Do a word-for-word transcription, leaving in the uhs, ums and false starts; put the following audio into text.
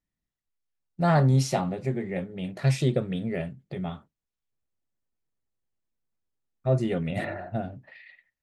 那你想的这个人名，他是一个名人，对吗？超级有名。